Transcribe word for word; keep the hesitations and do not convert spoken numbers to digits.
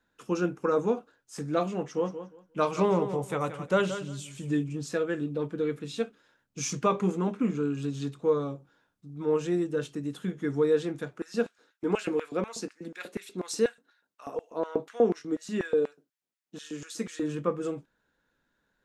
trop jeune pour l'avoir, c'est de l'argent, tu vois. L'argent, on peut en faire à tout âge, il suffit d- d'une cervelle et d'un peu de réfléchir. Je suis pas pauvre non plus, je- j'ai j'ai de quoi manger, d'acheter des trucs, voyager, me faire plaisir. Mais moi, j'aimerais vraiment cette liberté financière à, à un point où je me dis, euh, je, je sais que j'ai j'ai pas besoin de